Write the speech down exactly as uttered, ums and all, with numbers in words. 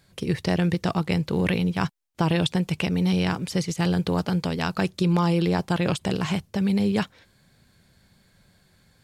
yhteydenpitoagentuuriin ja tarjousten tekeminen ja se sisällön tuotanto ja kaikki maili ja tarjousten lähettäminen ja